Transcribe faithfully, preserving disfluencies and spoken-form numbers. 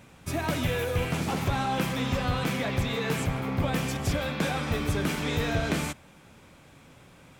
Tell you about the young ideas, but you turn them into fears.